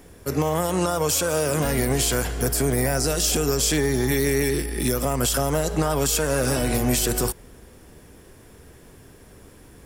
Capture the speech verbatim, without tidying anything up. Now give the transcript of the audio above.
مهم نباشه مگه میشه بتونی ازش جداشی یا غمش غمت نباشه مگه میشه تو